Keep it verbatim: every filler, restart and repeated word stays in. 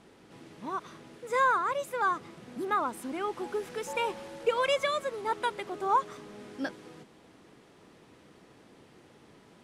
あ、じゃあアリスは今はそれを克服して料理上手になったってこと？ま